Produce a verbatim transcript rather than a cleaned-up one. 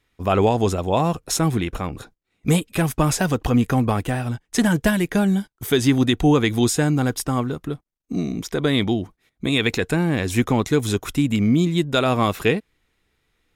valoir vos avoirs sans vous les prendre. Mais quand vous pensez à votre premier compte bancaire, tu sais, dans le temps à l'école, là, vous faisiez vos dépôts avec vos cents dans la petite enveloppe. Là. Hum, c'était bien beau. Mais avec le temps, ce vieux compte-là vous a coûté des milliers de dollars en frais.